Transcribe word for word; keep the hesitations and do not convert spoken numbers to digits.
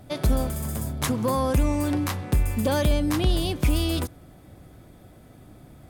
تو تو بارون داره میپیچ